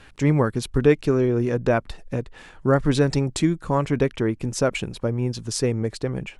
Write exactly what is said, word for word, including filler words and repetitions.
Dreamwork is particularly adept at representing two contradictory conceptions by means of the same mixed image.